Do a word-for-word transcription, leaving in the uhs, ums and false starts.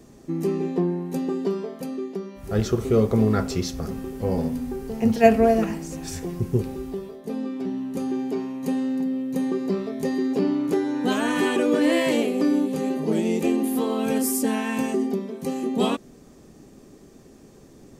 Ahí surgió como una chispa. O... entre ruedas. Sí.